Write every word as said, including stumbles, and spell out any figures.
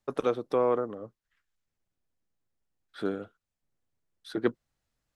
Atrás a toda hora, no. Sí. Sé que